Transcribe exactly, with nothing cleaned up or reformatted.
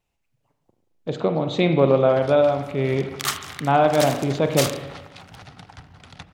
Es como un símbolo, la verdad, aunque nada garantiza que al